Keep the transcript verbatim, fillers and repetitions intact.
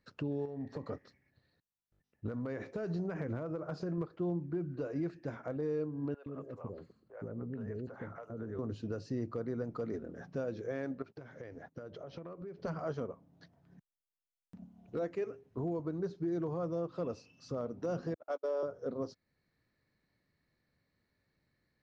مكتوم فقط. لما يحتاج النحل هذا العسل مكتوم بيبدأ يفتح عليه من الأطراف، يعني بيبدأ يفتح على العيون السداسية قليلا قليلا. يحتاج عين بيفتح عين، يحتاج عشرة بيفتح عشرة. لكن هو بالنسبة له هذا خلص صار داخل على الرسم.